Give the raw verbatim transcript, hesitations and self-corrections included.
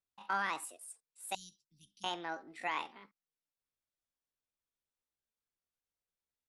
Oasis, said the camel driver.